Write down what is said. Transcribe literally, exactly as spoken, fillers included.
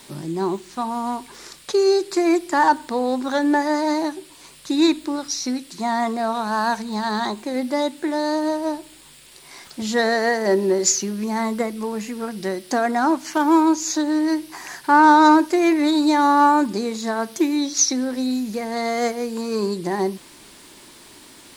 Un enfant quitte ta pauvre mère, qui pour soutien n'aura rien que des pleurs. Je me souviens des beaux jours de ton enfance, en t'éveillant déjà tu souriais d'un